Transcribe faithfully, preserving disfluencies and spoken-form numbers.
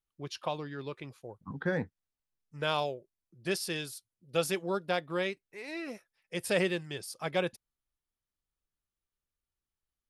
which color you're looking for. Okay. Now, this is, does it work that great? Eh, it's a hit and miss. I got to